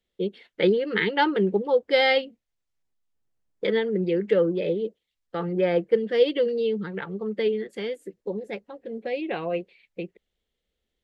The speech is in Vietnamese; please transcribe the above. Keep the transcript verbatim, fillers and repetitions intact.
Vậy, tại vì cái mảng đó mình cũng ok, cho nên mình dự trù vậy. Còn về kinh phí đương nhiên hoạt động công ty nó sẽ cũng sẽ có kinh phí rồi, thì